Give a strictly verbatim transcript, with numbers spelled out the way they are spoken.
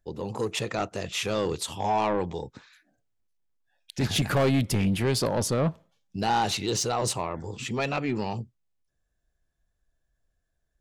Well, don't go check out that show. It's horrible. Did she call you dangerous also? Nah, she just said I was horrible. She might not be wrong.